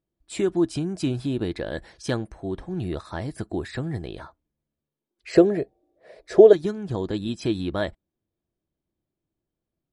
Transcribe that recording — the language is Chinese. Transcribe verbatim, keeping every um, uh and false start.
却不仅仅意味着像普通女孩子过生日那样。生日，除了应有的一切以外，